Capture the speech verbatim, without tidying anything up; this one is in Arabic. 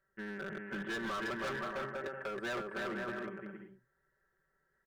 في الجيم عامة التغذية والتمرين